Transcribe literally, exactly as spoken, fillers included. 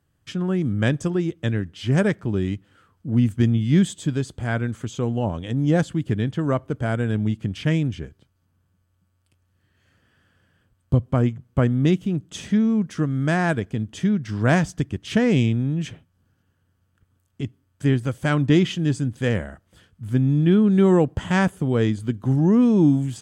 emotionally, mentally, energetically, we've been used to this pattern for so long. And yes, we can interrupt the pattern and we can change it. But by by making too dramatic and too drastic a change, it there's the foundation isn't there. The new neural pathways, the grooves